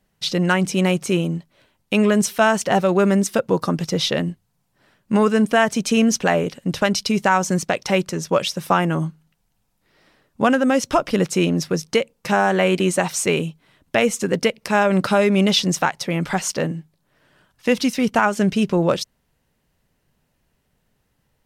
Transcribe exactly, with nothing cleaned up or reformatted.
In nineteen eighteen, England's first ever women's football competition. More than thirty teams played and twenty-two thousand spectators watched the final. One of the most popular teams was Dick Kerr Ladies F C, based at the Dick Kerr and Co munitions factory in Preston. fifty-three thousand people watched